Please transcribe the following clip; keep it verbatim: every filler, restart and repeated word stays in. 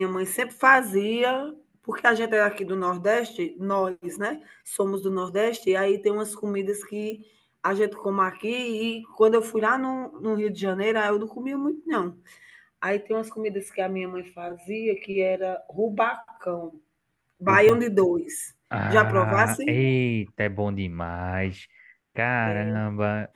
minha mãe sempre fazia, porque a gente é aqui do Nordeste, nós, né? Somos do Nordeste, e aí tem umas comidas que a gente come aqui, e quando eu fui lá no, no Rio de Janeiro, eu não comia muito, não. Aí tem umas comidas que a minha mãe fazia, que era rubacão, baião de dois. Já Ah, provasse? eita, é bom demais. É, Caramba.